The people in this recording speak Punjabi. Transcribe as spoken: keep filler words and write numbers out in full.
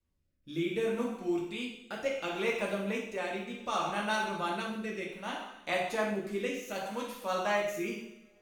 ਲੀਡਰ ਨੂੰ ਪੂਰਤੀ ਅਤੇ ਅਗਲੇ ਕਦਮ ਲਈ ਤਿਆਰੀ ਦੀ ਭਾਵਨਾ ਨਾਲ ਰਵਾਨਾ ਹੁੰਦੇ ਦੇਖਣਾ ਐਚ ਆਰ ਮੁਖੀ ਲਈ ਸੱਚਮੁੱਚ ਫਲਦਾਇਕ ਸੀ।